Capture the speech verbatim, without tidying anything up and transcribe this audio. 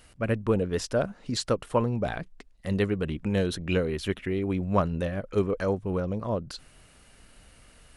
But at Buena Vista, he stopped falling back, and everybody knows a glorious victory. We won there over overwhelming odds.